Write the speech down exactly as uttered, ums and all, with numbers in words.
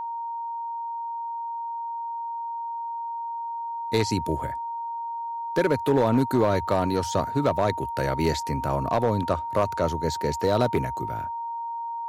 Esipuhe. Tervetuloa nykyaikaan, jossa hyvä vaikuttajaviestintä on avointa, ratkaisukeskeistä ja läpinäkyvää.